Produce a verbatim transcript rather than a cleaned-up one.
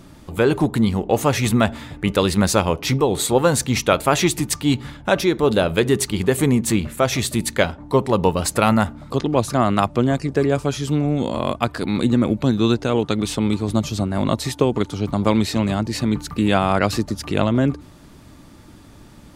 Veľkú knihu o fašizme, pýtali sme sa ho, či bol slovenský štát fašistický a či je podľa vedeckých definícií fašistická Kotlebova strana. Kotlebova strana naplňa kritériá fašizmu. Ak ideme úplne do detailov, tak by som ich označil za neonacistov, pretože je tam veľmi silný antisemický a rasistický element.